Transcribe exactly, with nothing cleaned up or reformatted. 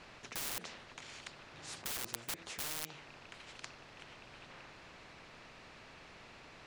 Spoils of victory.